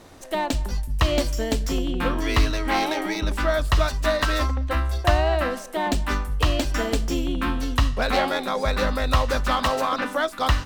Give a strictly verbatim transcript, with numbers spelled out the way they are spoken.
Got is the D. The really, really, really first cut, baby. The first cut is the D. Well, hear me now, well, hear me now, because I want the first cut.